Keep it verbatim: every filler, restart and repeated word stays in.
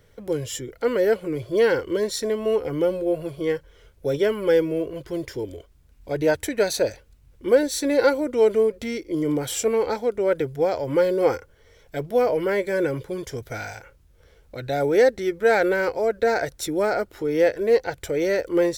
Bonsu ama yɛhono hia a mansini mu amammuo ho hia wɔ yɛmman mu mpuntuo mu. Ɔde ato dwa sɛ mansini ahodoɔ no di nnwumasono ahodoɔ de boa ɔman no a ɛboa ɔman Ghana mpuntuo paa. Ɔda wei adi bere a na ɔda atiwa apueyɛ ne atɔyɛ mansini